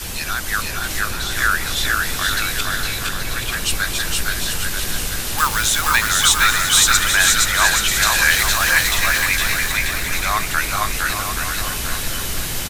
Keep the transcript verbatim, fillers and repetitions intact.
And I'm here, and I'm here in this area, serious, We're resuming our study of systematic theology today. Doctrine, doctrine, doctrine.